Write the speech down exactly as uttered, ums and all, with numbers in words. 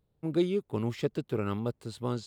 گٔیہِ کُنوُہ شیٚتھ تہٕ ترُنمتس منٛز۔